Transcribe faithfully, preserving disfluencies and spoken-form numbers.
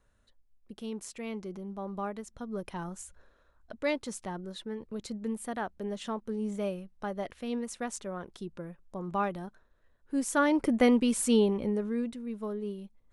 became stranded in Bombarda's public house, a branch establishment which had been set up in the Champs-Élysées by that famous restaurant keeper, Bombarda, whose sign could then be seen in the Rue de Rivoli,